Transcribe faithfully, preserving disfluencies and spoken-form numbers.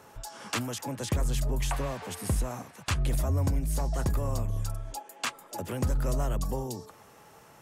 Umas quantas casas, poucos tropas de salta. Quem fala muito salta a corda. Aprende a calar a boca.